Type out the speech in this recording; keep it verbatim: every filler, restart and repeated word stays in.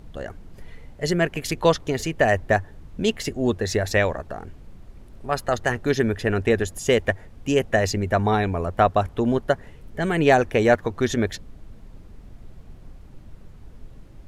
kannanottoja. Esimerkiksi koskien sitä, että miksi uutisia seurataan. Vastaus tähän kysymykseen on tietysti se, että tietäisi mitä maailmalla tapahtuu, mutta tämän jälkeen jatkokysymykset